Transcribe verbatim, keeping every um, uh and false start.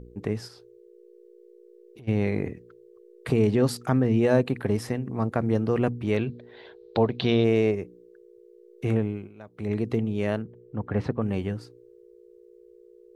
eh, que ellos a medida de que crecen van cambiando la piel porque el- la piel que tenían no crece con ellos.